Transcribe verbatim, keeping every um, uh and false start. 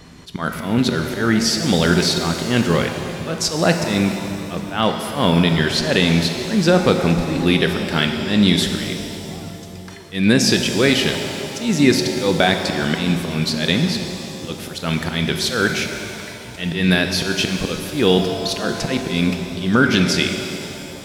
Smartphones are very similar to stock Android, but selecting About Phone in your settings brings up a completely different kind of menu screen. In this situation, it's easiest to go back to your main phone settings, look for some kind of search, and in that search input field, start typing emergency.